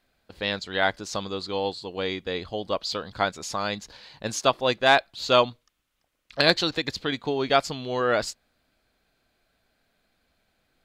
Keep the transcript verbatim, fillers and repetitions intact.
the fans react to some of those goals, the way they hold up certain kinds of signs and stuff like that. So I actually think it's pretty cool. We got some more uh,